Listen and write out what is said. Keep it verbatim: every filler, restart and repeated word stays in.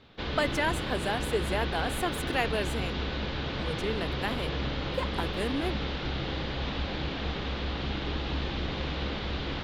پچاس ہزار سے زیادہ سبسکرائبرز ہیں۔ مجھے لگتا ہے کہ اگر میں